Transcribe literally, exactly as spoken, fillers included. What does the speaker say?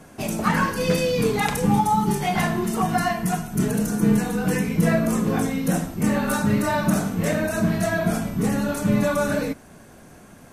Allons-y, la bronze et la bouche au bœuf.